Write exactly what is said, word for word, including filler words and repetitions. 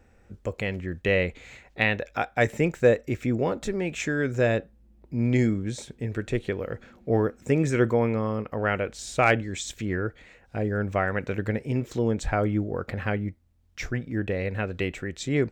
bookend your day. And I, I think that if you want to make sure that news in particular, or things that are going on around outside your sphere, uh, your environment, that are going to influence how you work and how you treat your day and how the day treats you,